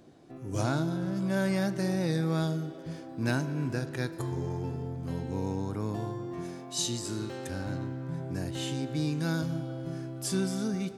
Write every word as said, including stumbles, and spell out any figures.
我が家ではなんだかこの頃静かな日々が続い